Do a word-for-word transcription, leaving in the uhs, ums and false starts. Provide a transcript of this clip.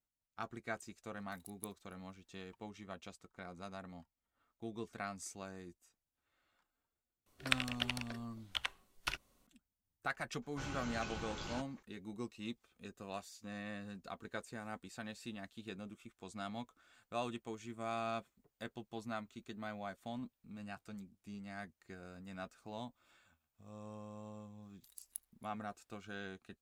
aplikácií, ktoré má Google, ktoré môžete používať častokrát zadarmo. Google Translate. Um, taká, čo používam ja vo veľkom, je Google Keep. Je to vlastne aplikácia na písanie si nejakých jednoduchých poznámok. Veľa ľudí používa Apple poznámky, keď majú iPhone. Mňa to nikdy nejak nenadchlo. Uh, mám rád to, že keď